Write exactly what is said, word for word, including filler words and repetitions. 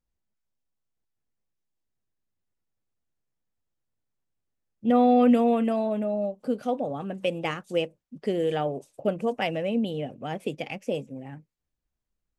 no no no no คือเขาบอกว่ามันเป็นดาร์กเว็บคือเราคนทั่วไปมันไม่มีแบบว่าสิทธิ์จะ access อยู่แล้ว